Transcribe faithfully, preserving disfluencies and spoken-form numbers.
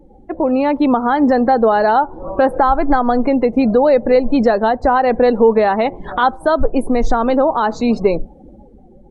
पूर्णिया की महान जनता द्वारा प्रस्तावित नामांकन तिथि दो अप्रैल की जगह चार अप्रैल हो गया है। आप सब इसमें शामिल हो, आशीष दें।